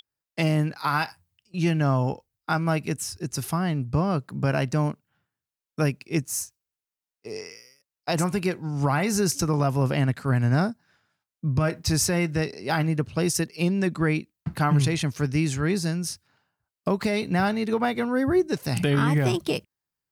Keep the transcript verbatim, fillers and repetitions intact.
And I, you know, I'm like, it's, it's a fine book, but I don't like it's, I don't think it rises to the level of Anna Karenina, but to say that I need to place it in the great conversation mm. for these reasons. Okay. Now I need to go back and reread the thing. There you I go. think it